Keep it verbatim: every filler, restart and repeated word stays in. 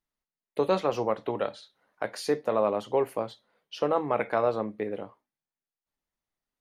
Totes les obertures, excepte la de les golfes, són emmarcades amb pedra.